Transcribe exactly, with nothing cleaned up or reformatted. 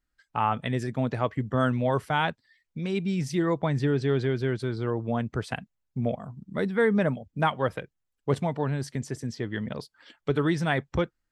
Um, and is it going to help you burn more fat? Maybe zero point zero zero zero zero zero zero one percent more, right? It's very minimal, not worth it. What's more important is consistency of your meals. But the reason I put